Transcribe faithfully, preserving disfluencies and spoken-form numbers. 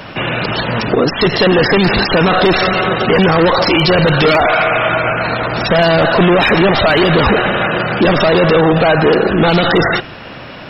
والستة الثلث سنقف لأنها وقت إجابة الدعاء، فكل واحد يرفع يده يرفع يده بعد ما نقف.